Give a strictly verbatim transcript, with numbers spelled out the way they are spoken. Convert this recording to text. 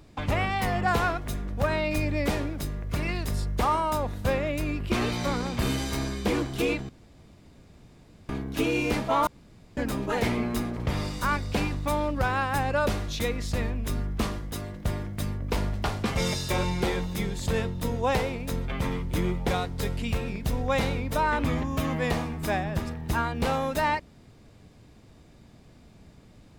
Head up, waiting, it's all fake and fun. You keep, keep on away. I keep on right up chasing. But if you slip away, you've got to keep away by moving fast. I know that